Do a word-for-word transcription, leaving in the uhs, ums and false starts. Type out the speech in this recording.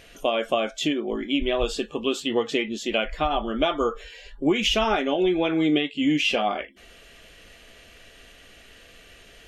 five five two or email us at publicity works agency dot com. Remember, we shine only when we make you shine.